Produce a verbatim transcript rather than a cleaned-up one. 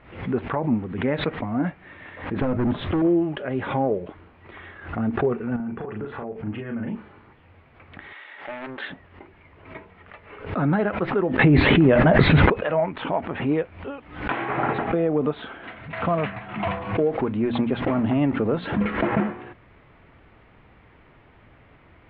the problem with the gasifier is I've installed a hole. I imported, uh, imported this hole from Germany, and I made up this little piece here, and let's just put that on top of here. Just bear with us. It's kind of awkward using just one hand for this.